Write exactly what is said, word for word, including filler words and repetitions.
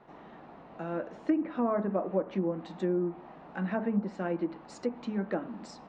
Uh, think hard about what you want to do, and having decided, stick to your guns.